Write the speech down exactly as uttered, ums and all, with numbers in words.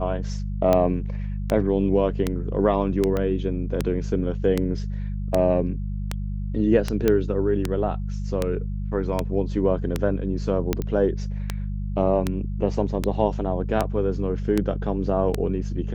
nice. Um, everyone working around your age and they're doing similar things. Um, and you get some periods that are really relaxed. So, for example, once you work an event and you serve all the plates, um, there's sometimes a half an hour gap where there's no food that comes out or needs to be